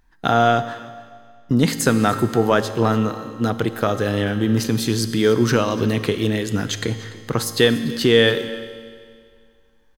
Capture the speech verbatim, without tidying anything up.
A nechcem nakupovať len napríklad, ja neviem, vymyslím si, že z Biorúža alebo nejakej inej značky. Proste tie